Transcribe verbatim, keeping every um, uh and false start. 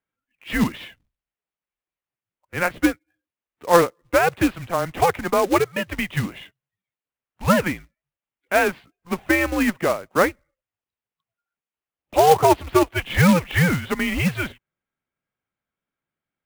Jewish. And I spent our baptism time talking about what it meant to be Jewish. Living as the family of God, right? Paul calls himself the Jew of Jews. I mean, he's just